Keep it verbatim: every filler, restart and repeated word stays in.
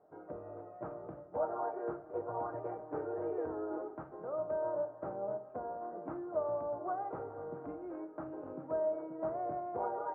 What do I do if I want to get through to you? No matter how I try, you always keep me waiting.